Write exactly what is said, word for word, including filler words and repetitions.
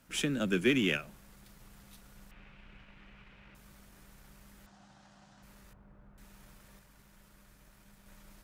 Of the video.